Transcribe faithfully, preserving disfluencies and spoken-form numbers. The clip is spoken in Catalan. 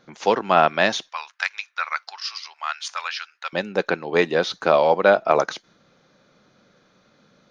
Informe emès pel tècnic de recursos humans de l'Ajuntament de Canovelles que obre a l'expedient.